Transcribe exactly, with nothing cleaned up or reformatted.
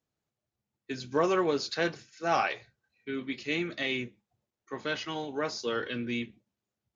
His brother was Ted Thye, who became a professional wrestler in the